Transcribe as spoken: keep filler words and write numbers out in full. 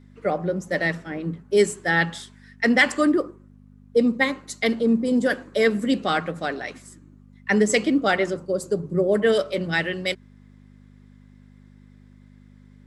problems that I find is that, and that's going to impact and impinge on every part of our life. And the second part is, of course, the broader environment.